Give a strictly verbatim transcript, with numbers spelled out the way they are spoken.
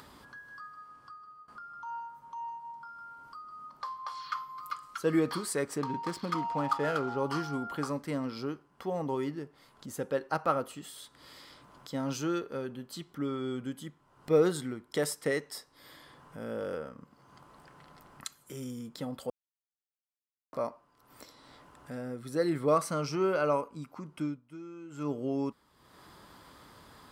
Salut à tous, c'est Axel de testmobile point f r et aujourd'hui je vais vous présenter un jeu pour Android qui s'appelle Apparatus, qui est un jeu de type, de type puzzle, casse-tête euh, et qui est en trois D. Euh, vous allez le voir, c'est un jeu, alors il coûte deux euros.